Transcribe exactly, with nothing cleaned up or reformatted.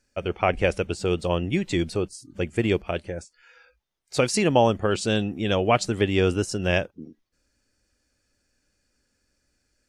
other podcast episodes on YouTube. So it's like video podcasts. So I've seen them all in person, you know, watch their videos, this and that.